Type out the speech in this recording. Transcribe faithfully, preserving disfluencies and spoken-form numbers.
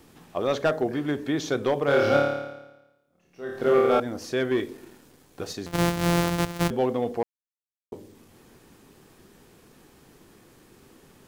Ali znaš kako, u Bibliji piše, dobra je žena. Čovjek treba da radi na sebi, da se izgleda, Bog da mu pomoći.